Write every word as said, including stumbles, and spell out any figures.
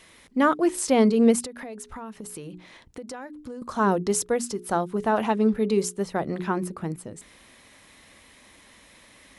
Notwithstanding Mister Craig's prophecy, the dark blue cloud dispersed itself without having produced the threatened consequences.